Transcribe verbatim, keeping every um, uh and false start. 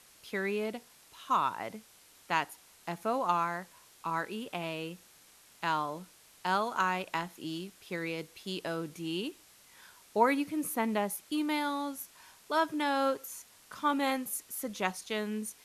period pod. That's F O R R E A L L I F E period P O D. Or you can send us emails, love notes, comments, suggestions.